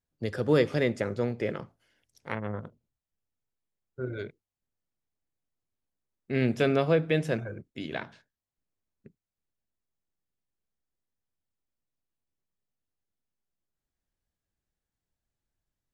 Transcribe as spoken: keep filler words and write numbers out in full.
你可不可以快点讲重点哦？啊，是，嗯，真的会变成很低啦。